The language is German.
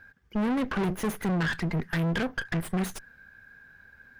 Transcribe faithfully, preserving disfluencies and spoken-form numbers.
Die junge Polizistin machte den Eindruck, als müsste